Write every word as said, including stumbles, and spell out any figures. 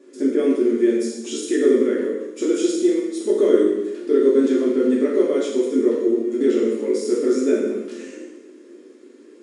W tym piątym więc wszystkiego dobrego. Przede wszystkim spokoju, którego będzie Wam pewnie brakować, bo w tym roku wybierzemy w Polsce prezydenta.